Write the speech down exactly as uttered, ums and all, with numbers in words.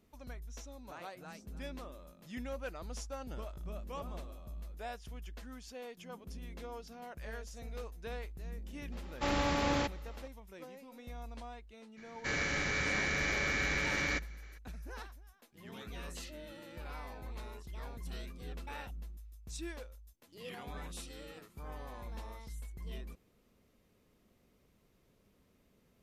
to make the summer lights, lights dimmer. You know that I'm a stunner, but, but bummer. That's what your crew say. Trouble T goes hard every single day. Kid and play like that flavor flavor. You put me on the mic and you know what? You ain't got shit on us, gon' take it back. Chill. You don't want shit from us. Get